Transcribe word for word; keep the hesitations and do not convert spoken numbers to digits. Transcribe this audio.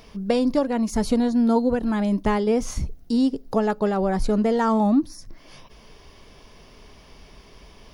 veinte organizaciones no gubernamentales y con la colaboración de la O M S